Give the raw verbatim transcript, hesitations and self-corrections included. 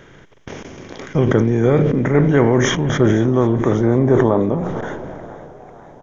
El candidat rep llavors el segell del president d'Irlanda.